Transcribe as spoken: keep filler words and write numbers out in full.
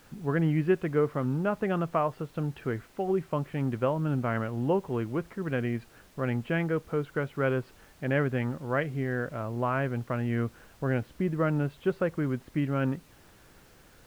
We're going to use it to go from nothing on the file system to a fully functioning development environment locally with Kubernetes, running Django, Postgres, Redis, and everything right here uh, live in front of you. We're going to speed run this just like we would speed run